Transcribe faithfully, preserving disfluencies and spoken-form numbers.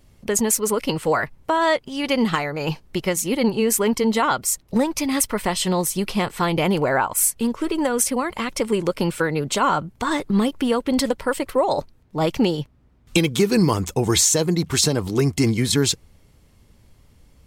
business was looking for. But you didn't hire me because you didn't use LinkedIn Jobs. LinkedIn has professionals you can't find anywhere else, including those who aren't actively looking for a new job, but might be open to the perfect role, like me. In a given month, over seventy percent of LinkedIn users